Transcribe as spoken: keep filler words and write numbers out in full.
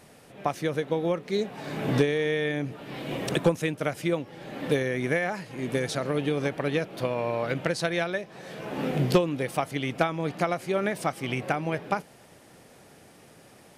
Espacios de coworking, de concentración de ideas y de desarrollo de proyectos empresariales, donde facilitamos instalaciones, facilitamos espacios.